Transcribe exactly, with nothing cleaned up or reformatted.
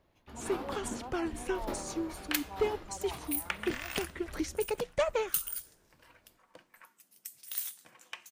Ses principales inventions sont les termes siphon et calculatrice mécanique ternaire.